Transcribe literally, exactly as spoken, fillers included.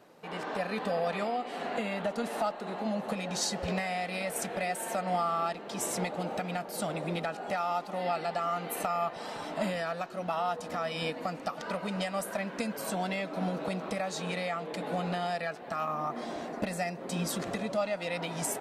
del territorio, eh, dato il fatto che comunque le discipline aeree si prestano a ricchissime contaminazioni, quindi dal teatro alla danza, eh, all'acrobatica e quant'altro, quindi è nostra intenzione comunque interagire anche con realtà presenti sul territorio e avere degli